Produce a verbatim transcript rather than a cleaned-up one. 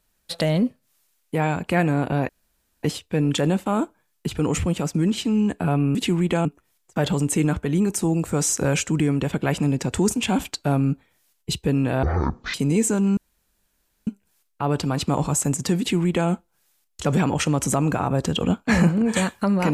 Stellen? Ja, gerne. Äh, Ich bin Jennifer. Ich bin ursprünglich aus München, ähm, Beauty Reader, zweitausendzehn nach Berlin gezogen fürs äh, Studium der vergleichenden Literaturwissenschaft. Ähm, ich bin äh, Chinesin, arbeite manchmal auch als Sensitivity Reader. Ich glaube, wir haben auch schon mal zusammengearbeitet, oder? Mhm, ja, haben wir.